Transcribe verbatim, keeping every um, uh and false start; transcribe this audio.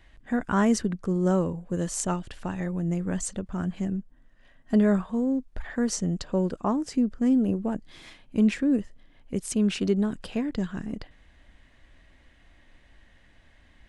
Her eyes would glow with a soft fire when they rested upon him, and her whole person told all too plainly what, in truth, it seemed she did not care to hide.